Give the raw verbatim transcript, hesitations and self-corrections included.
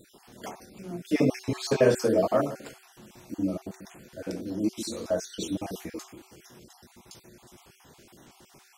You can't make them say as they are. You know, I don't believe so. That's just my feeling.